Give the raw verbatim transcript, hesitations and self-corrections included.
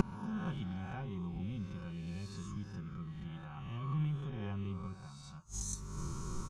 i vari documenti tra le diverse suite di produttività è argomento di grande importanza.